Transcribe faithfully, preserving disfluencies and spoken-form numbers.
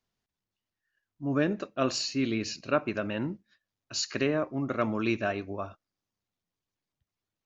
Movent els cilis ràpidament, es crea un remolí d'aigua.